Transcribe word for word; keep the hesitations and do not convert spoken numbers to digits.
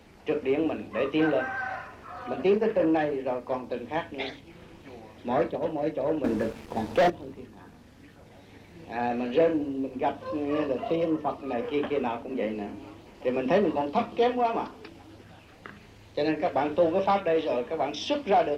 Trực điện mình để tiến lên, mình tiến tới từng này rồi còn từng khác nữa. Mỗi chỗ mỗi chỗ mình được còn kém hơn thiên hạ. À, mình lên mình gặp là tiên Phật này kia kia nào cũng vậy nè, thì mình thấy mình còn thấp kém quá mà. Cho nên các bạn tu cái pháp đây rồi các bạn xuất ra được